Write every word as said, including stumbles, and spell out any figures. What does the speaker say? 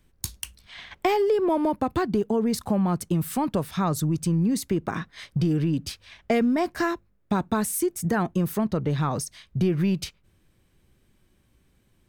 Early momo, Papa dey always come out in front of house with him newspaper, dey read. Emeka Papa sit down in front of the house, dey read